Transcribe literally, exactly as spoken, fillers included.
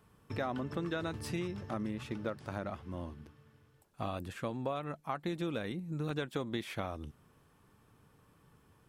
আমন্ত্রণ জানাচ্ছি আমি শিকদার তাহের আহমদ। আজ সোমবার আটই জুলাই দু হাজার চব্বিশ সাল।